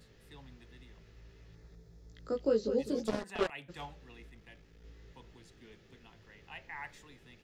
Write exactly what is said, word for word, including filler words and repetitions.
filming the video. Какой звук? It turns out I don't really think that book was good, but not great. I actually think